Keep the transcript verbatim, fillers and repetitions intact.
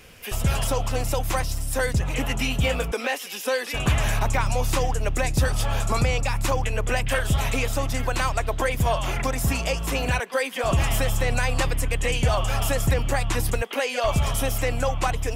So clean, so fresh, detergent. Hit the D M if the message is urgent. I got more soul than the black church. My man got told in the black curse. He a soldier went out like a brave heart. Thought he see eighteen out of graveyard. Since then, I ain't never take a day off. Since then, practice when the playoffs. Since then, nobody can